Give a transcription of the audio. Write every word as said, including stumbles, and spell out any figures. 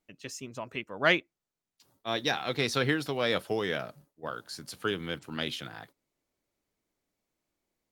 It just seems on paper, right? Uh, yeah. Okay. So here's the way a FOIA works. It's a Freedom of Information Act.